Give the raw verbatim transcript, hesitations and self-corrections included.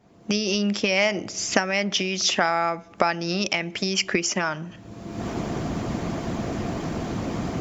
Lee Eng-kiat, Satyajit Srabani and P. Krishnan.